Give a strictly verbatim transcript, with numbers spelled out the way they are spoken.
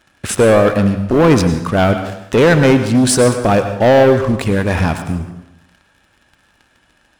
If there are any boys in the crowd, they are made use of by all who care to have them.